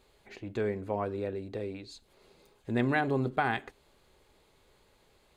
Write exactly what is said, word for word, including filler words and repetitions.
actually doing via the L E Ds. And then round on the back,